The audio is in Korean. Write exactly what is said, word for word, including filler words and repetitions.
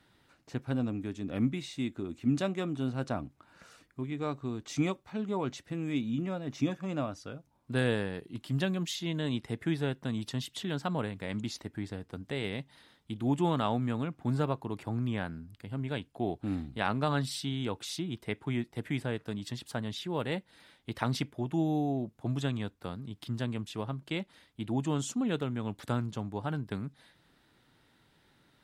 재판에 넘겨진 엠비씨 그 김장겸 전 사장 여기가 그 징역 팔 개월 집행유예 이 년의 징역형이 나왔어요. 네, 이 김장겸 씨는 이 대표이사였던 이천십칠 년 삼월에 그러니까 엠비씨 대표이사였던 때에 이 노조원 아홉 명을 본사 밖으로 격리한 그러니까 혐의가 있고 음. 이 안강한 씨 역시 이 대표 대표이사였던 이천십사 년 시월에 이 당시 보도 본부장이었던 이 김장겸 씨와 함께 이 노조원 이십팔 명을 부당 정보하는 등